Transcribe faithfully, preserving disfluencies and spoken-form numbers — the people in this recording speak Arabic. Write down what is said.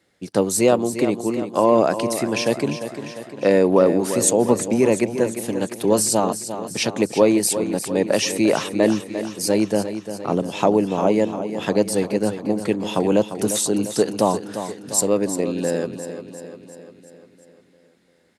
التوزيع ممكن يكون اه اكيد في مشاكل، آه و- وفي صعوبة كبيرة جدا في انك توزع بشكل كويس، وانك ما يبقاش فيه احمال زايدة على محول معين وحاجات زي كده. ممكن محولات تفصل تقطع بسبب ان ال